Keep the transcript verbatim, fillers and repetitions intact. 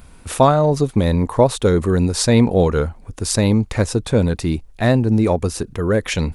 Files of men crossed over in the same order, with the same taciturnity, and in the opposite direction.